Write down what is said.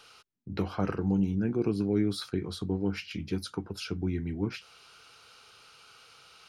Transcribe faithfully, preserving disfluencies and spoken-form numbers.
Do harmonijnego rozwoju swej osobowości dziecko potrzebuje miłości